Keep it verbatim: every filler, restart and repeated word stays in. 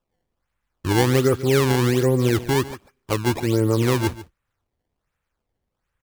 Его многослойная нейронная сеть, обученная на многих